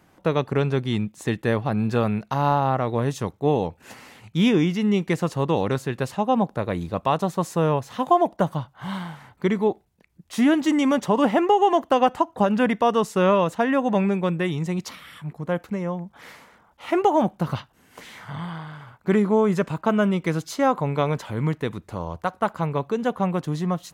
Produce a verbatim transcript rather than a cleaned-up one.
다가 그런 적이 있을 때 완전 아 라고 해주셨고, 이의진님께서 저도 어렸을 때 사과 먹다가 이가 빠졌었어요. 사과 먹다가. 그리고 주현진님은 저도 햄버거 먹다가 턱 관절이 빠졌어요. 살려고 먹는 건데 인생이 참 고달프네요. 햄버거 먹다가. 그리고 이제 박한나님께서 치아 건강은 젊을 때부터 딱딱한 거 끈적한 거 조심합시다.